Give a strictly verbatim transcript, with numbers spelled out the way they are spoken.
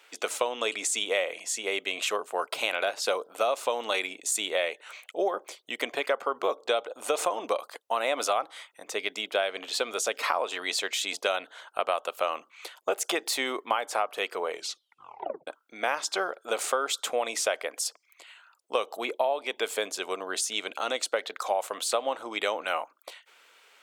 the Phone Lady C A, C A being short for Canada, so The Phone Lady C A. Or you can pick up her book dubbed The Phone Book on Amazon and take a deep dive into some of the psychology research she's done about the phone. Let's get to my top takeaways. Master the first twenty seconds. Look, we all get defensive when we receive an unexpected call from someone who we don't know.